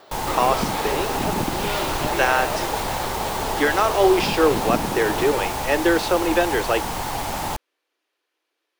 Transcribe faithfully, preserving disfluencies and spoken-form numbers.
cost thing that you're not always sure what they're doing. And there's so many vendors, like